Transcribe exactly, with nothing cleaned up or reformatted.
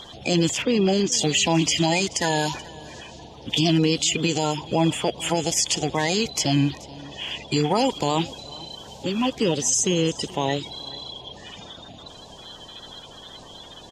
And the three moons they're showing tonight, uh, Ganymede should be the one furthest to the right, and Europa, you might be able to see it if I